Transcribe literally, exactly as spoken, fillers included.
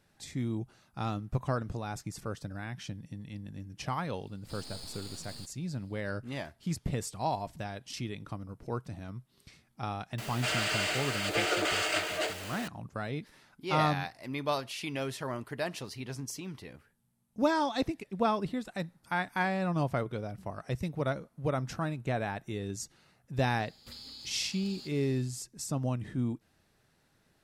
to um, Picard and Pulaski's first interaction in, in, in The Child in the first episode of the second season, where yeah. he's pissed off that she didn't come and report to him, uh, and finds her and comes forward and thinks she's basically around, right? Yeah, um, and meanwhile, she knows her own credentials. He doesn't seem to. Well, I think. Well, here's. I, I. I don't know if I would go that far. I think what I what I'm trying to get at is that she is someone who